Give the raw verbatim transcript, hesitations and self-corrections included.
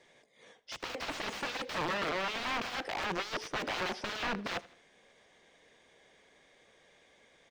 Später verfehlte man in Nürnberg ein Bild mit einer Flambe.